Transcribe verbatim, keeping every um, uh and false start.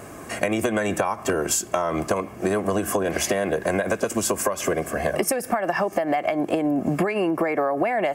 And even many doctors um, don't they don't really fully understand it, and that, that was so frustrating for him. So it's part of the hope then that in, in bringing greater awareness,